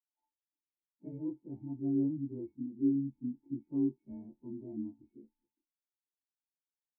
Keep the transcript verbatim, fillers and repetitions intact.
They also have their own version of the ancient control chair on their mothership.